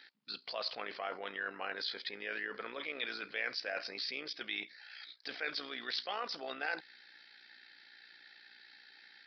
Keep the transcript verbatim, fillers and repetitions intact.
plus twenty-five one year and minus fifteen the other year, but I'm looking at his advanced stats, and he seems to be defensively responsible, and that